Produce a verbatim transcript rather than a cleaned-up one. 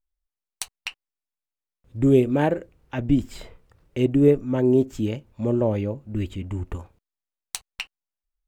Dwe mar abich e dwe mang'ichie moloyo dweche duto.